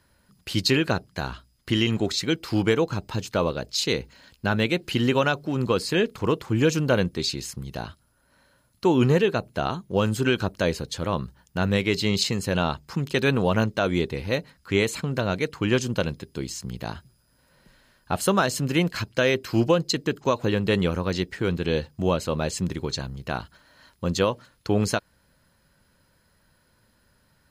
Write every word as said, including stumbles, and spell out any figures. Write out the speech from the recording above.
빚을 갚다, 빌린 곡식을 두 배로 갚아주다와 같이 남에게 빌리거나 꾼 것을 도로 돌려준다는 뜻이 있습니다. 또 은혜를 갚다, 원수를 갚다에서처럼 남에게 진 신세나 품게 된 원한 따위에 대해 그에 상당하게 돌려준다는 뜻도 있습니다. 앞서 말씀드린 갚다의 두 번째 뜻과 관련된 여러 가지 표현들을 모아서 말씀드리고자 합니다. 먼저 동사